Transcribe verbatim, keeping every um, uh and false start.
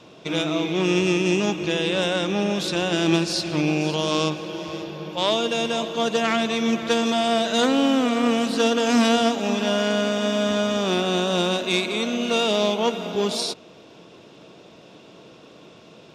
لأظنك يا موسى مسحورا قال لقد علمت ما أنزل هؤلاء إلا رب السماوات